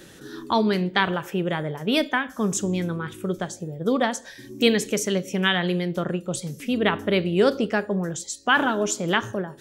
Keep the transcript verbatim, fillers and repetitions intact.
Aumentar la fibra de la dieta, consumiendo más frutas y verduras. Tienes que seleccionar alimentos ricos en fibra prebiótica como los espárragos, el ajo, la